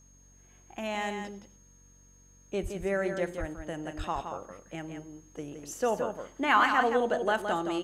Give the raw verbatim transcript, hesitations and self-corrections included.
And it's very different than the copper and the silver. Now, I have a little bit left on me.